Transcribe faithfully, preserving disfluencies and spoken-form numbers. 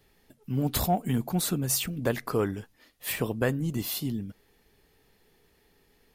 montrant une consommation d'alcool, furent bannis des films.